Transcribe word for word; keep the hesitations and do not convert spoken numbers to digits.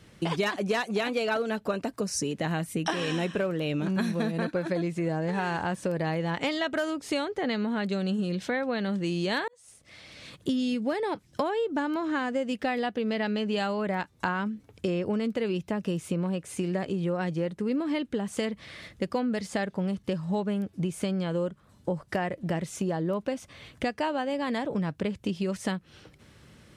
Ya, ya, ya han llegado unas cuantas cositas, así que no hay problema. Bueno, pues felicidades a, a Zoraida. En la producción tenemos a Johnny Hilfer. Buenos días. Y bueno, hoy vamos a dedicar la primera media hora a eh, una entrevista que hicimos Exilda y yo ayer. Tuvimos el placer de conversar con este joven diseñador Oscar García López, que acaba de ganar una prestigiosa